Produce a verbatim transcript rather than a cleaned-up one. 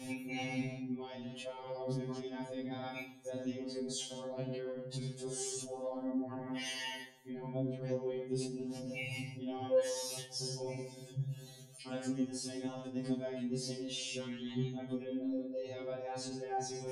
My child, nothing that exists for you to follow. You know, that's really this, you know, so I don't need to sing out and they come back in the same shiny. I put it in, they have an acid acid.